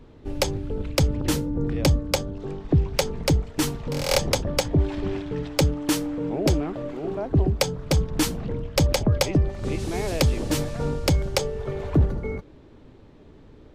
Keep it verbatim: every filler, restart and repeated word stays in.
Yeah. Go on now. Go on back home. He's, he's mad at you.